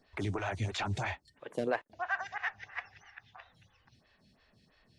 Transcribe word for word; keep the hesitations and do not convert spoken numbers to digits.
के लिए बुलाया गया जानता है? वचन ले।